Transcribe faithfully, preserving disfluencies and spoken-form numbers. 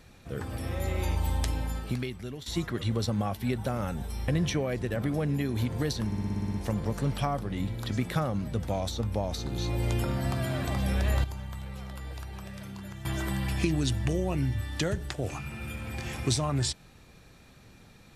He made little secret he was a mafia don and enjoyed that everyone knew he'd risen from Brooklyn poverty to become the boss of bosses. He was born dirt poor, was on the